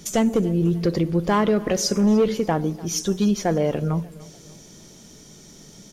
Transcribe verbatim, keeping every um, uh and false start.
assistente di diritto tributario presso l'Università degli Studi di Salerno.